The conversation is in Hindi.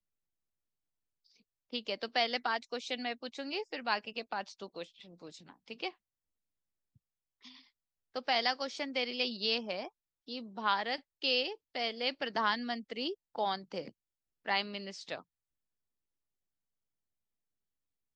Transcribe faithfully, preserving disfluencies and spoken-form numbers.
ठीक है, तो पहले पांच क्वेश्चन मैं पूछूंगी, फिर बाकी के पांच तू क्वेश्चन पूछना, ठीक है। तो पहला क्वेश्चन तेरे लिए ये है कि भारत के पहले प्रधानमंत्री कौन थे, प्राइम मिनिस्टर।